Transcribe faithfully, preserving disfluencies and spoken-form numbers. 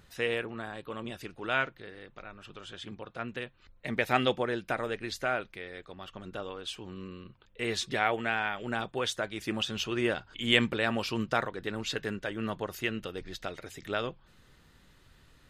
hacer una economía circular, que para nosotros es importante, empezando por el tarro de cristal, que como has comentado es un es ya una, una apuesta que hicimos en su día, y empleamos un tarro que tiene un setenta y uno por ciento de cristal reciclado.